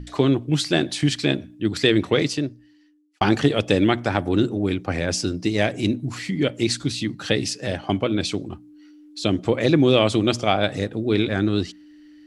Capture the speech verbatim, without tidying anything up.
kun Rusland, Tyskland, Jugoslavien, Kroatien, Frankrig og Danmark, der har vundet O L på herresiden. Det er en uhyre eksklusiv kreds af håndboldnationer, som på alle måder også understreger, at O L er noget